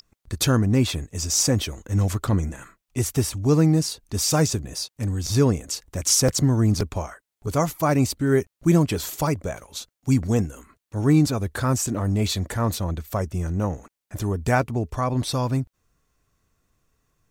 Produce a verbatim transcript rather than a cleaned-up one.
Determination is essential in overcoming them. It's this willingness, decisiveness, and resilience that sets Marines apart. With our fighting spirit, we don't just fight battles, we win them. Marines are the constant our nation counts on to fight the unknown. And through adaptable problem solving,